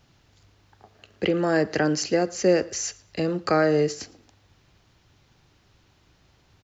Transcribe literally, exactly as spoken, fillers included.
прямая трансляция с мкс